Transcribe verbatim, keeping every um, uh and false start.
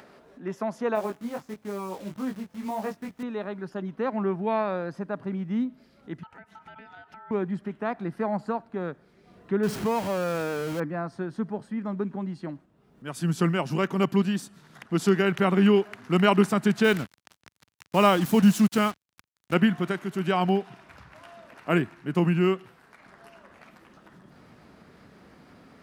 L'essentiel à retenir, c'est qu'on peut effectivement respecter les règles sanitaires, on le voit euh, cet après-midi, et puis euh, du spectacle et faire en sorte que, que le sport euh, eh bien, se, se poursuive dans de bonnes conditions. Merci monsieur le maire, je voudrais qu'on applaudisse monsieur Gaël Perdriau, le maire de Saint-Étienne. Voilà, il faut du soutien. Nabil, peut-être que tu veux dire un mot. Allez, mets-toi au milieu.